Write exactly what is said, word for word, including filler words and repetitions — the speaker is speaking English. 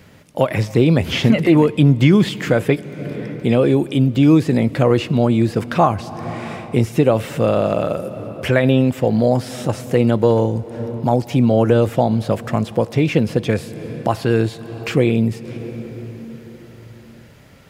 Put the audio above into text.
or as they mentioned, it will induce traffic. You know, it will induce and encourage more use of cars instead of uh, planning for more sustainable, multimodal forms of transportation, such as buses, trains.